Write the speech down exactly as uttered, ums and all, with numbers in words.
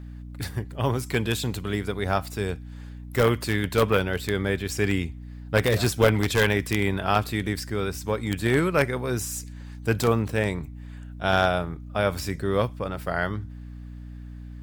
almost conditioned to believe that we have to go to Dublin or to a major city. Like, yeah. It's just when we turn eighteen, after you leave school, this is what you do. Like, it was the done thing. Um, I obviously grew up on a farm.